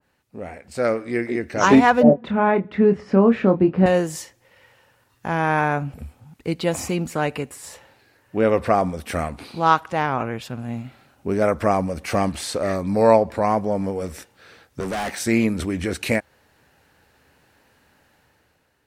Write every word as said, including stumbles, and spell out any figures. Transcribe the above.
Right. So you're you're covered. I haven't tried Truth Social because uh, it just seems like it's. We have a problem with Trump. Locked out or something. We got a problem with Trump's uh, moral problem with the vaccines. We just can't.